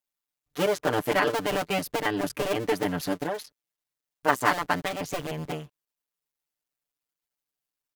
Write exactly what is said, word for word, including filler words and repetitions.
¿Quieres conocer algo de lo que esperan los clientes de nosotros? Pasa a la pantalla siguiente.